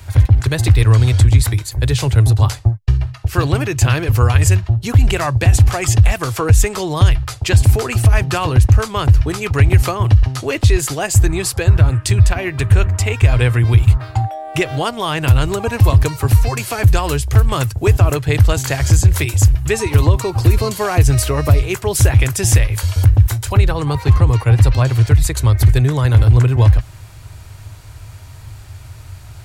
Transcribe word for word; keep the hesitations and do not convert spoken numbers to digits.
Domestic data roaming at two G speeds. Additional terms apply. For a limited time at Verizon, you can get our best price ever for a single line. Just forty-five dollars per month when you bring your phone, which is less than you spend on Too Tired to Cook takeout every week. Get one line on Unlimited Welcome for forty-five dollars per month with AutoPay plus taxes and fees. Visit your local Cleveland Verizon store by April second to save. twenty dollars monthly promo credits applied over thirty-six months with a new line on Unlimited Welcome.